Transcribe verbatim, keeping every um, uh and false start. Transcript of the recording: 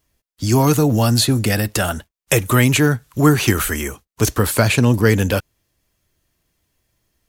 You're the ones who get it done. At Grainger, we're here for you with professional-grade industrial